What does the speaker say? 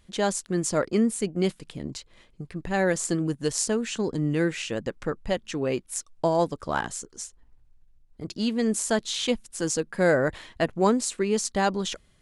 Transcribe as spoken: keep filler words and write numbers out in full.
adjustments are insignificant in comparison with the social inertia that perpetuates all the classes. And even such shifts as occur at once reestablish